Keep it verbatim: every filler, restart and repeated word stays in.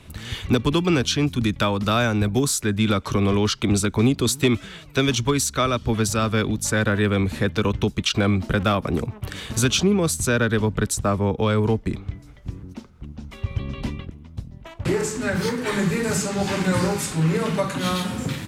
Na podoben način tudi ta oddaja ne bo sledila kronološkim zakonitostim, temveč bo iskala povezave v Cerarjevem heterotopičnem predavanju. Začnimo s Cerarjevo predstavo o Evropi. Jaz ne Evropo ne delam samo kot na Evropsko unijo, ampak na